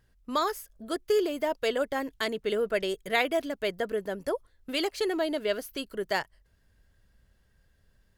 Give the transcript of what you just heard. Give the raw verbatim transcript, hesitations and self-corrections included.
mass, గుత్తి లేదా Peloton అని పిలువబడే రైడర్ల పెద్ద బృందంతో విలక్షణమైన వ్యవస్థీకృత